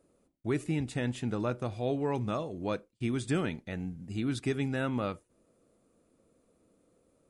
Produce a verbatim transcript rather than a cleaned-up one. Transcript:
with the intention to let the whole world know what he was doing. And he was giving them a